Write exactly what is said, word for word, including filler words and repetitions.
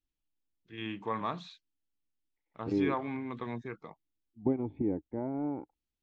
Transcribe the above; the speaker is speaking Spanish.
¿Y cuál más? ¿Has ido a Eh, algún otro concierto? bueno, sí, acá.